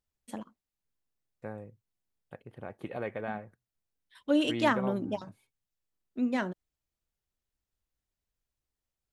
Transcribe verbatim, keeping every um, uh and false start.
สลับใช่รักอิสระคิดอะไรก็ได้เฮ้ยฟรีอีกอย่างดอมหนึ่งอย่างอีกอย่าง